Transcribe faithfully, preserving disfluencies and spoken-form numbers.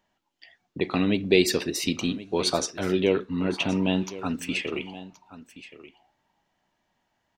The economic base of the city was as earlier merchantmen and fishery.